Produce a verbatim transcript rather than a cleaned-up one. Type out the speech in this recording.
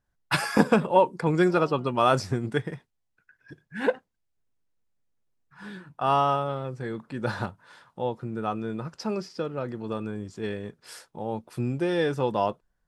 어, 경쟁자가 점점 많아지는데? 아, 되게 웃기다. 어, 근데 나는 학창 시절이라기보다는 이제, 어, 군대에서 나왔,